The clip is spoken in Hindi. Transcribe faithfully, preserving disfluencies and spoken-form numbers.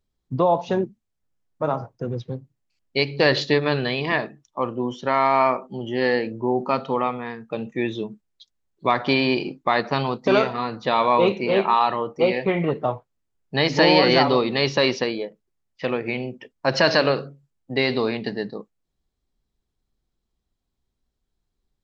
दो ऑप्शन बता सकते हो इसमें। एक तो एच टी एम एल नहीं है, और दूसरा मुझे गो का थोड़ा मैं कंफ्यूज हूँ। बाकी पाइथन होती चलो, है, हाँ जावा एक होती है, एक आर होती है। एक हिंट देता हूँ। नहीं गो सही है, और ये दो जावा। ही नहीं, सही सही है। चलो हिंट, अच्छा चलो दे दो, हिंट दे दो।